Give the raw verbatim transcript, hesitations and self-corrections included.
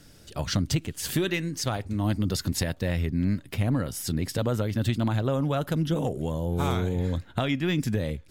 auch schon Tickets für den zweiten neunten und das Konzert der Hidden Cameras. Zunächst aber sage ich natürlich nochmal Hello and welcome, Joe. Wow. Hi. How are you doing today?